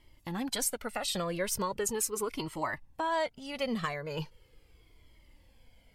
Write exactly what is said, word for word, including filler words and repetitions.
And I'm just the professional your small business was looking for. But you didn't hire me.